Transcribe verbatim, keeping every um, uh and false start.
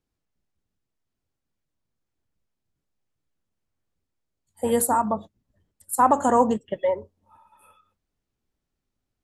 هي صعبة، صعبة كراجل كمان.